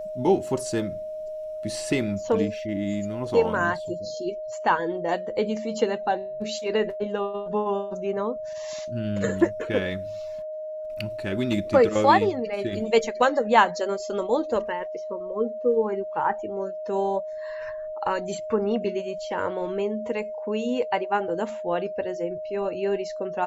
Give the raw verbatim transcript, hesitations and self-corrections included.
boh, forse più Sono semplici, non lo so, non so. schematici, standard. È difficile farli uscire dai loro bordi, no? Mm, ok, ok, quindi ti Poi fuori trovi... inve- Sì. invece quando viaggiano sono molto aperti, sono molto educati, molto eh, disponibili, diciamo, mentre qui arrivando da fuori, per esempio, io ho riscontrato